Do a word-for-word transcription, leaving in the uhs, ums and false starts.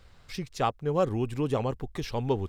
মানসিক চাপ নেওয়া রোজ রোজ আমার পক্ষে সম্ভব হচ্ছে না।